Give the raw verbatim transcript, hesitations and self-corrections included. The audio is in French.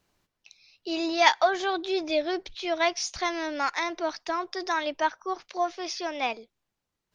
Il y a aujourd'hui des ruptures extrêmement importantes dans les parcours professionnels.